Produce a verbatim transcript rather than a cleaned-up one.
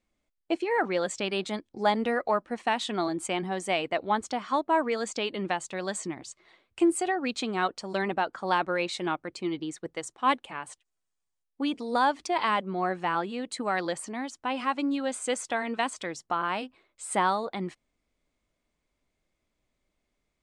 If you're a real estate agent, lender, or professional in San Jose that wants to help our real estate investor listeners, consider reaching out to learn about collaboration opportunities with this podcast. We'd love to add more value to our listeners by having you assist our investors buy, sell, and